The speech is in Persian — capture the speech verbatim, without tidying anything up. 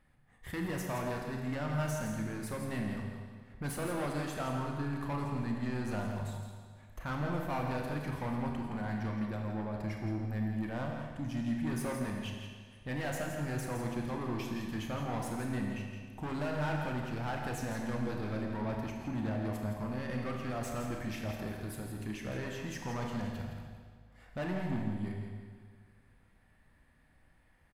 خیلی از فعالیت‌های دیگه هم هستن که به حساب نمیان. مثال واضحش در مورد کار خونگی زن هاست. تمام فعالیت‌هایی که خانم‌ها تو خونه انجام میدن و بابتش حقوق نمیگیرن تو جی دی پی حساب نمیشه. یعنی اصلا تو حساب و کتاب رشد کشور محاسبه نمیشه. کلا هر کاری که هر کسی انجام بده ولی بابتش پولی دریافت نکنه انگار که اصلا به پیشرفت اقتصادی کشورش هیچ کمکی نکرد. ولی میدونی